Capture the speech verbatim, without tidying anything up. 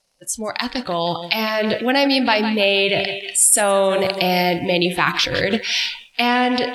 it's more ethical. And what I mean by made, sewn, and manufactured. And